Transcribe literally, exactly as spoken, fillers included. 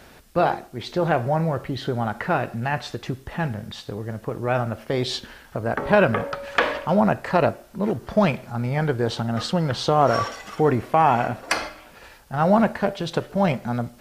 But we still have one more piece we want to cut, and that's the two pendants that we're going to put right on the face of that pediment. I want to cut a little point on the end of this. I'm going to swing the saw to forty-five, and I want to cut just a point on the